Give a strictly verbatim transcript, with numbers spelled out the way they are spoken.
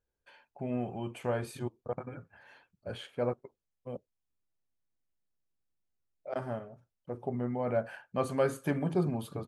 com o Troye Sivan, né? Acho que ela. Aham, pra comemorar. Nossa, mas tem muitas músicas